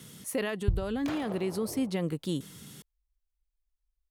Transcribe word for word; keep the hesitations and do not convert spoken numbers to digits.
سراج الدولہ نے انگریزوں سے جنگ کی۔